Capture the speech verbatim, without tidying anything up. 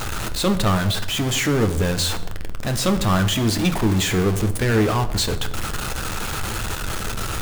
Sometimes she was sure of this, and sometimes she was equally sure of the very opposite.